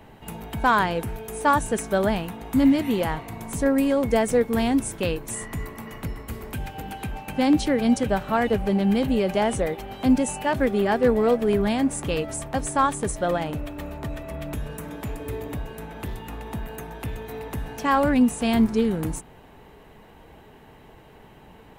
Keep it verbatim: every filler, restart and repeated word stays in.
five. Sossusvlei, Namibia. Surreal desert landscapes. Venture into the heart of the Namibia desert, and discover the otherworldly landscapes of Sossusvlei. Towering sand dunes.